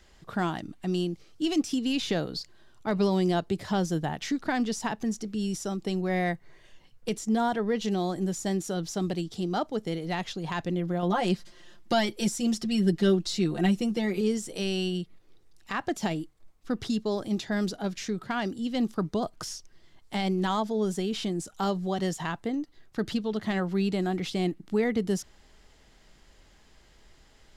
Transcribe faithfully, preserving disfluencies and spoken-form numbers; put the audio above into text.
crime. I mean, even T V shows are blowing up because of that. True crime just happens to be something where it's not original in the sense of somebody came up with it. It actually happened in real life, but it seems to be the go-to. And I think there is a appetite for people in terms of true crime, even for books and novelizations of what has happened, for people to kind of read and understand, where did this